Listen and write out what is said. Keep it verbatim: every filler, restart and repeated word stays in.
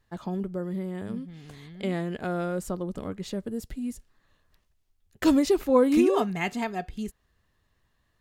back home to Birmingham mm-hmm. and uh solo with an orchestra for this piece. Commission for you. Can you imagine having a piece